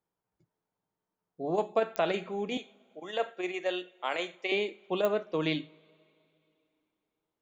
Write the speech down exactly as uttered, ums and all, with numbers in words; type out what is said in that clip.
உவப்பத் தலைகூடி உள்ளப் பெரிதல் அனைத்தே புலவர் தொழில்.